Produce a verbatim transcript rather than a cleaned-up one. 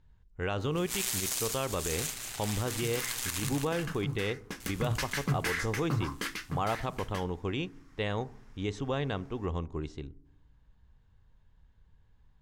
ৰাজনৈতিক মিত্ৰতাৰ বাবে সম্ভাজীয়ে জীবুবাইৰ সৈতে বিবাহপাশত আবদ্ধ হৈছিল। মাৰাঠা প্ৰথা অনুসৰি তেওঁ য়েচুবাই নামটো গ্ৰহণ কৰিছিল।